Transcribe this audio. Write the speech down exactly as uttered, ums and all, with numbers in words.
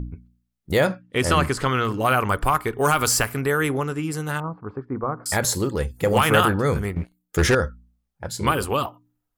Yeah. It's not like it's coming a lot out of my pocket. Or have a secondary one of these in the house for sixty bucks. Absolutely. Get one Why for not? every room. I mean, for sure. Absolutely. Might as well.